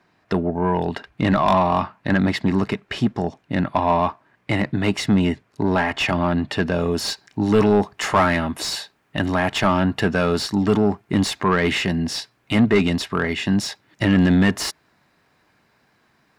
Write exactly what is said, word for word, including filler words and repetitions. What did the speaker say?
the world in awe, and it makes me look at people in awe, and it makes me latch on to those little triumphs and latch on to those little inspirations and big inspirations. And in the midst